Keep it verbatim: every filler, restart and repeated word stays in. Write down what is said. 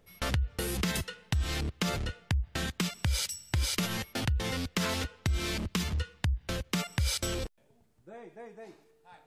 Dei, dei, dei.